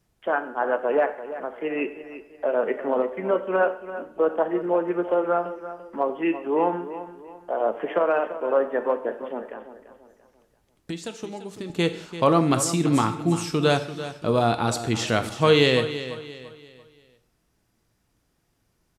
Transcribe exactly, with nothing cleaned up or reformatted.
چند هدف، یک مسیر اکمالاتی صورت با تحلیل موجی بسازم. موضوع دوم فشار بالای جبهات کشان کرد. پیشتر شما گفتین که حالا مسیر معکوس شده و از پیشرفت‌های